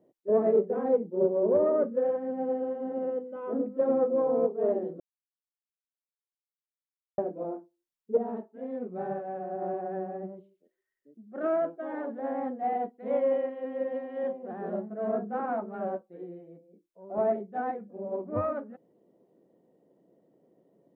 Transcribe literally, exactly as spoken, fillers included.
Ой, дай Боже, нам здорове небо, святий вечір. Брата женити, сестру давати, ой, дай Боже.